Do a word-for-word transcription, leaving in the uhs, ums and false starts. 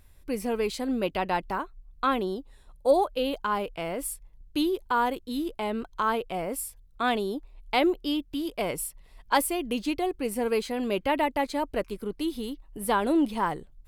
Preservation metadata आणि OAIS, PREMIS आणि METS असे डिजिटल प्रिझर्वेशन मेटाडाटाच्या प्रतिकृतीही जाणून घ्याल.